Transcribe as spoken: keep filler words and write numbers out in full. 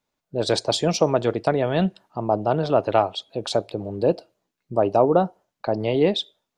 Les estacions són majoritàriament amb andanes laterals, excepte Mundet, Valldaura, Canyelles,